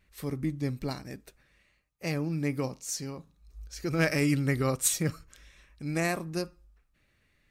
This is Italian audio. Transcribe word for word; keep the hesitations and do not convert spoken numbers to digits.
Forbidden Planet è un negozio, secondo me è il negozio nerd